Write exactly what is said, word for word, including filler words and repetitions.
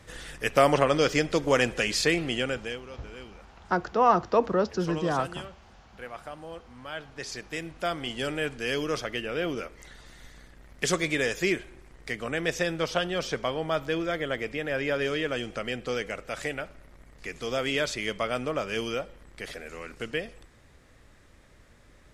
Estábamos hablando de ciento cuarenta y seis millones de euros de deuda. А кто, а кто просто зодиака? Rebajamos más de setenta millones de euros aquella deuda. ¿Eso qué quiere decir? Que con M C en dos años se pagó más deuda que la que tiene a día de hoy el Ayuntamiento de Cartagena, que todavía sigue pagando la deuda que generó el P P.